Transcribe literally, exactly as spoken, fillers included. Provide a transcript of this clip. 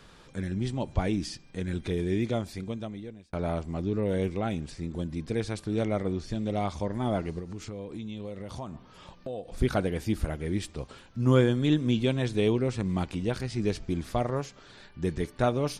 en el mismo país en el que dedican cincuenta millones a las Maduro Airlines, cincuenta y tres a estudiar la reducción de la jornada que propuso Íñigo Errejón, o, fíjate qué cifra que he visto, nueve mil millones de euros en maquillajes y despilfarros detectados